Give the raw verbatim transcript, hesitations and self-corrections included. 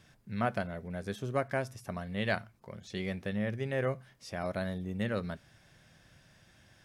Matan algunas de sus vacas, de esta manera consiguen tener dinero, se ahorran el dinero